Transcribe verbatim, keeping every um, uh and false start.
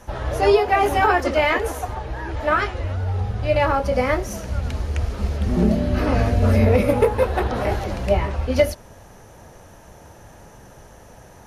So you guys know how to dance? Not? You know how to dance? Okay. Yeah, you just